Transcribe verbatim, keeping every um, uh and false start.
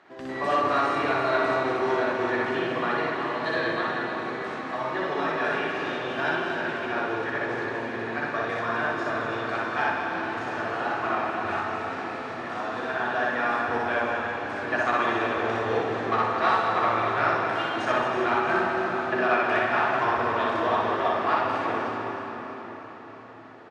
Kolaborasi antara Guru dan Gojek ini mulainya awalnya dari mana? Awalnya mulai dari keinginan dari pihak Gojek untuk memikirkan bagaimana bisa meningkatkan kesejahteraan para pengguna. Dengan adanya program kerjasama dengan Gojek, maka para pengguna bisa menggunakan kendaraan mereka maupun roda dua, roda empat